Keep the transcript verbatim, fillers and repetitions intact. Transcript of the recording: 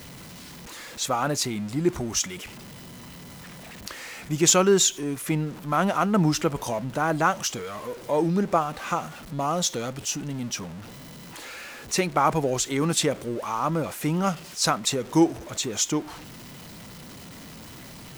svarende til en lille pose slik. Vi kan således øh, finde mange andre muskler på kroppen, der er langt større og umiddelbart har meget større betydning end tungen. Tænk bare på vores evne til at bruge arme og fingre, samt til at gå og til at stå.